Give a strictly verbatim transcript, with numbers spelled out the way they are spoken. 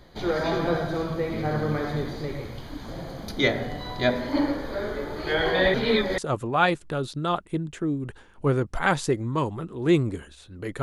Sure, actually does its own thing, kind of reminds me of snaking. Yeah, yep. Of life does not intrude, where the passing moment lingers and becomes